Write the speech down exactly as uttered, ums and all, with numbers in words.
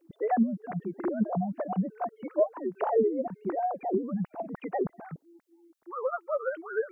Seamos anfitriones, vamos a la despacho al alcalde de la ciudad. Saludos, ¿qué tal está?